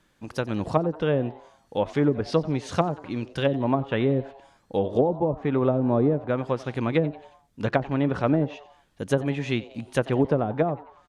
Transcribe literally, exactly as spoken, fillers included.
קצת מנוחה לטרנד, או אפילו בסוף משחק עם טרנד ממש עייף, או רובו אפילו אולי הוא עייף, גם יכול לשחק עם מגן, דקה שמונים וחמש, אתה צריך מישהו שקצת ירוץ על האגף,